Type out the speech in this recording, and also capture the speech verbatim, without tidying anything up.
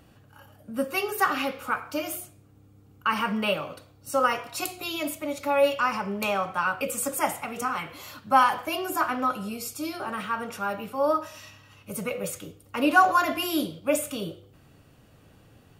the things that I had practiced, I have nailed. So like chickpea and spinach curry, I have nailed that. It's a success every time. But things that I'm not used to and I haven't tried before, it's a bit risky. And you don't want to be risky.